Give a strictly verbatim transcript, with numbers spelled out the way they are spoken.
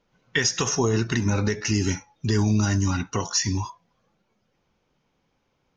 Esto fue el primer declive, de un año al próximo.